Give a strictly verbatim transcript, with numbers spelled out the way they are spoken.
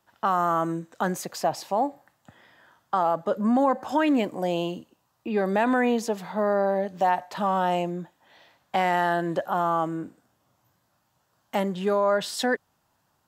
um, unsuccessful, uh, but more poignantly, your memories of her, that time, and um, and your certain